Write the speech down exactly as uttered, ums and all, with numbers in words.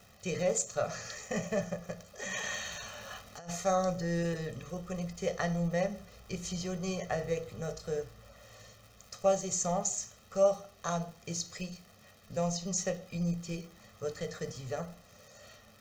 terrestre afin de nous reconnecter à nous-mêmes et fusionner avec notre trois essences, corps, âme, esprit, dans une seule unité, votre être divin,